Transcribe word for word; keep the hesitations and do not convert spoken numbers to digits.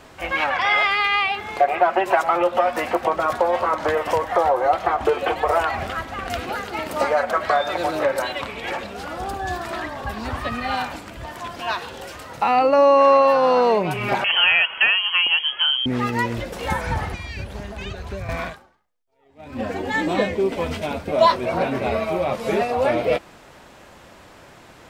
Jadi nanti jangan lupa di kebun apel sambil foto ya, sambil bumerang biar kembali muda lagi. Halo. Nih. Satu pon satu, habiskan satu, habis.